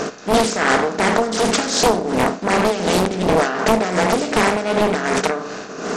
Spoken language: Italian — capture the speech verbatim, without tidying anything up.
Mi saluta con successo uno, ma viene individuato dalla telecamera di un altro.